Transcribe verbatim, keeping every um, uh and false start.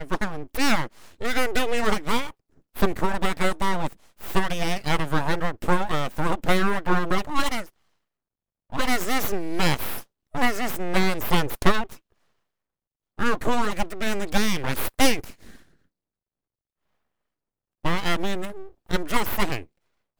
fucking damn, you're gonna do me like that? Some quarterback out there with thirty-eight out of one hundred pro, uh, throw power going back. What is, what is this mess? What is this nonsense, coach? Oh, cool, I get to be in the game. I stink. I, I mean, I'm just saying.